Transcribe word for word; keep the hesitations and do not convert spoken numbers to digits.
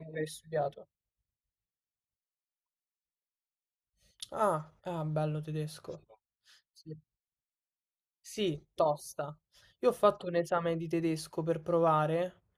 Avevi studiato? Ah, ah, bello tedesco. Sì. Sì, tosta. Io ho fatto un esame di tedesco per provare